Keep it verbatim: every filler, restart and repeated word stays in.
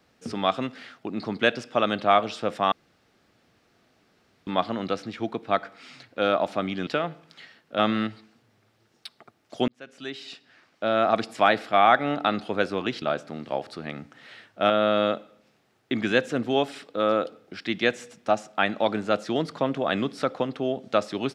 zu machen und ein komplettes parlamentarisches Verfahren zu machen und das nicht Huckepack äh, auf Familien. Ähm, grundsätzlich äh, habe ich zwei Fragen an Professor Richtleistungen draufzuhängen. Äh, Im Gesetzentwurf äh, steht jetzt, dass ein Organisationskonto, ein Nutzerkonto, das juristisch